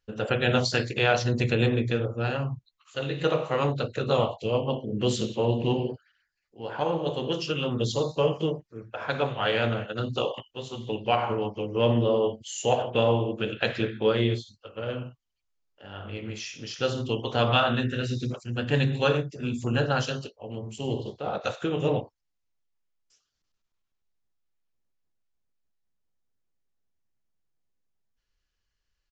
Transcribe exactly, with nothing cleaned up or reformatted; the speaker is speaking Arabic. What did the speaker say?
انت فاكر نفسك ايه عشان تكلمني كده؟ فاهم؟ خليك كده بكرامتك كده واحترامك وانبسط برضه. وحاول ما تربطش الانبساط برضه بحاجة معينة، يعني انت تنبسط بالبحر وبالرملة وبالصحبة وبالأكل الكويس، انت فاهم؟ يعني مش مش لازم تربطها بقى ان انت لازم تبقى في المكان الكويس الفلاني عشان تبقى مبسوط. ده تفكير غلط.